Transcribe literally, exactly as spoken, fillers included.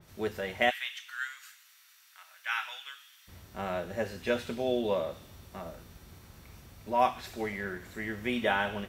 with a half inch groove uh, die holder. Uh, it has adjustable uh, uh, locks for your for your V die when it